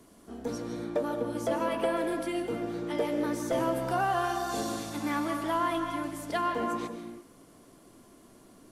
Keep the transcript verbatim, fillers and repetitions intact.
What was I gonna do? I let myself go, and now we're flying through the stars.